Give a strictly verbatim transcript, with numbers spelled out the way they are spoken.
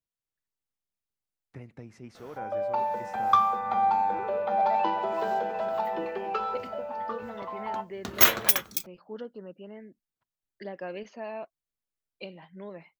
treinta y seis horas, eso está Estos turnos me tienen de loco, te juro que me tienen la cabeza en las nubes.